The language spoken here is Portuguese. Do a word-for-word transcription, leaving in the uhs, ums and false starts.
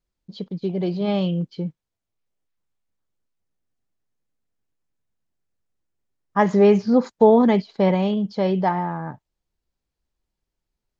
Tipo de ingrediente. Às vezes o forno é diferente, aí dá.